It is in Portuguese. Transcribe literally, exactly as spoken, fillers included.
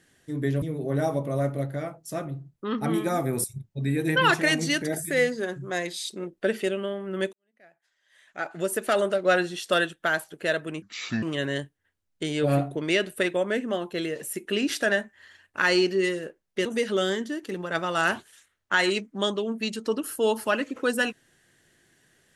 um beijinho, olhava para lá e para cá, sabe? Uhum. Amigável, assim. Poderia, de Não, repente, chegar muito acredito que perto e... seja, mas não- prefiro não, não me comunicar. Ah, você falando agora de história de pássaro que era bonitinha, né? E eu fico Ah, com medo, foi igual meu irmão, que ele é ciclista, né? Aí ele, pela Uberlândia, que ele morava lá, aí mandou um vídeo todo fofo. Olha que coisa